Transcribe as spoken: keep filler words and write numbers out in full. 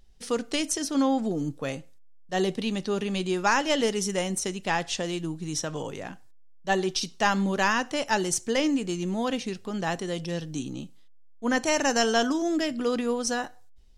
Le fortezze sono ovunque, dalle prime torri medievali alle residenze di caccia dei duchi di Savoia, dalle città murate alle splendide dimore circondate dai giardini. Una terra dalla lunga e gloriosa